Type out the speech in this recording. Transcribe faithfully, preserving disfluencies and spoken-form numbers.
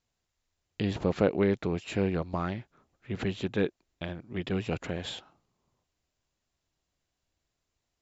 it's perfect way to clear your mind revisit and reduce your stress